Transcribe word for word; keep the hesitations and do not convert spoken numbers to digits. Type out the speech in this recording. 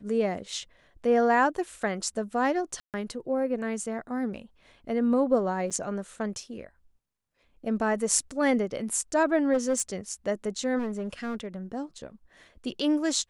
Liège, they allowed the French the vital time to organize their army and immobilize on the frontier. And by the splendid and stubborn resistance that the Germans encountered in Belgium, the English